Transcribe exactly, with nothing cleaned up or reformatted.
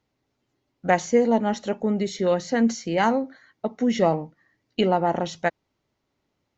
Va ser la nostra condició essencial a Pujol, i la va respectar.